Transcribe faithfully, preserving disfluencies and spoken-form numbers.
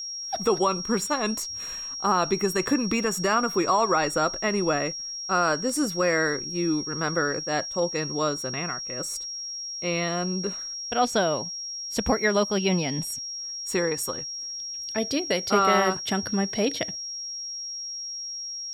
the one percent, uh, because they couldn't beat us down if we all rise up. Anyway, uh, this is where you remember that Tolkien was an anarchist. And... But also, support your local unions. Seriously. I do. They take uh, a chunk of my paycheck.